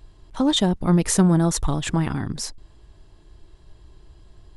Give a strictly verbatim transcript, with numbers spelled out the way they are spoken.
Polish up or make someone else polish my arms.